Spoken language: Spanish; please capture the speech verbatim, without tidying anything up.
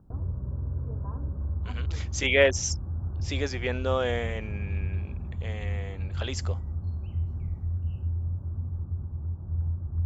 Uh-huh. ¿Sigues, sigues viviendo en, en Jalisco?